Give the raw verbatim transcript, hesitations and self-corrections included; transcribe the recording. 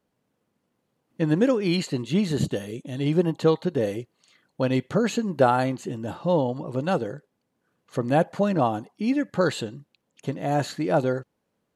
In the Middle East in Jesus' day, and even until today, when a person dines in the home of another, from that point on, either person can ask the other,